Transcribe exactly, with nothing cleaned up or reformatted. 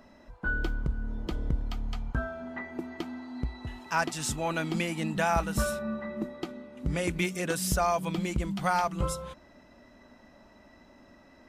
I just want a million dollars. Maybe it'll solve a million problems.